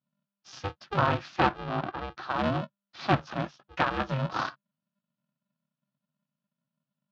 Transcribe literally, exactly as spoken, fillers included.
Sut mae ffermwr yn cael llefrith gardd uwch?